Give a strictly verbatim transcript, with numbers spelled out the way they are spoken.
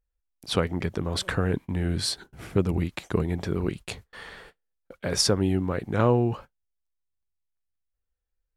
so I can get the most current news for the week going into the week. As some of you might know,